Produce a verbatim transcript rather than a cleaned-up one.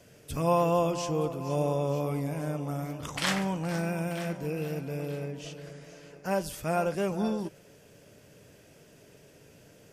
تا شد وای من خونه دلش از فرق او